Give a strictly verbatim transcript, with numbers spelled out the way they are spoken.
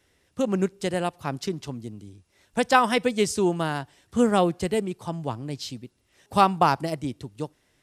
เพื่อมนุษย์จะได้รับความชื่นชมยินดีพระเจ้าให้พระเยซูมาเพื่อเราจะได้มีความหวังในชีวิตความบาปในอดีตถูกยก